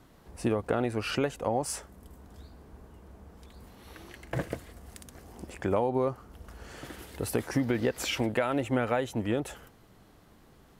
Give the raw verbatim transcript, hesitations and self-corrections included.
Sieht auch gar nicht so schlecht aus. Ich glaube, dass der Kübel jetzt schon gar nicht mehr reichen wird.